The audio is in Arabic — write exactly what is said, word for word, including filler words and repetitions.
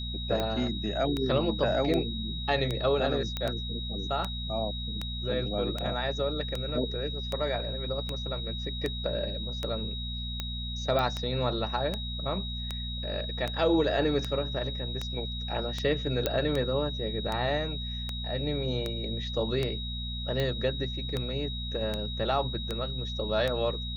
بالتأكيد دي خلينا أول ده أول متفقين انمي اول انمي أنا سمعته، اتفرجت عليه. صح؟ اه زي اتفرجت الفل. عليك انا اه عايز اقول لك ان انا أو- ابتديت اتفرج على الانمي دوت مثلا من سكه آه، مثلا سبع سنين ولا حاجه، تمام. آه، كان اول انمي اتفرجت عليه كان ديس نوت. انا شايف ان الانمي دوت يا جدعان انمي مش طبيعي. انمي بجد فيه كميه آه، تلاعب بالدماغ مش طبيعيه برضه.